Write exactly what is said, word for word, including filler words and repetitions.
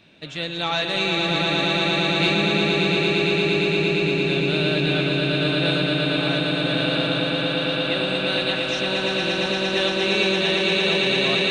أجل عليه